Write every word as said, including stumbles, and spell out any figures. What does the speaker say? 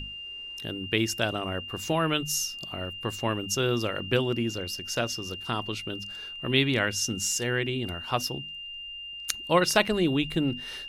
and base that on our performance, our performances, our abilities, our successes, accomplishments, or maybe our sincerity and our hustle. Or secondly, we can